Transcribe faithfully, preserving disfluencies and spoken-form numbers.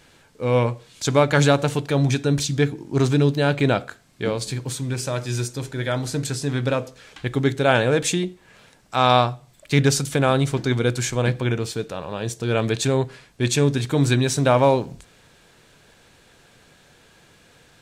třeba každá ta fotka může ten příběh rozvinout nějak jinak. Jo, z těch osmdesáti ze stovky, tak já musím přesně vybrat, jakoby, která je nejlepší a těch deset finálních fotek vyretušovaných pak jde do světa, no, na Instagram. Většinou, většinou teďkom v zimě jsem dával